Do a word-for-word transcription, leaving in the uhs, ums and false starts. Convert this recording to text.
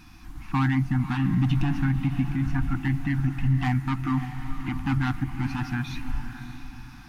For example, digital certificates are protected within tamper-proof cryptographic processors.